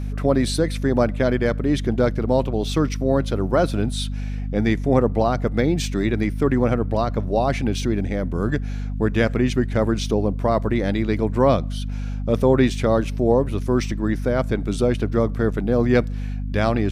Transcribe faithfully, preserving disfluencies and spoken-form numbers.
twenty-six Fremont County deputies conducted multiple search warrants at a residence in the four hundred block of Main Street and the thirty-one hundred block of Washington Street in Hamburg, where deputies recovered stolen property and illegal drugs. Authorities charged Forbes with first-degree theft and possession of drug paraphernalia. Downey is